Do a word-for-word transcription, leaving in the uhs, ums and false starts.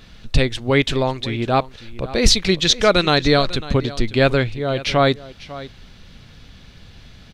It takes way too long to heat up, but basically just got an idea how to put it together. Here I tried